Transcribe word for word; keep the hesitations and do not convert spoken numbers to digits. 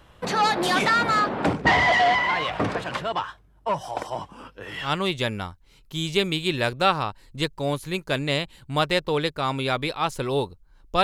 车，你要搭吗？大爷，快上车吧。哦，好好。शान होई जन्ना की जे मिगी लगदा हा जे काउंसलिंग कन्नै मते तौले कामयाबी हासल होग।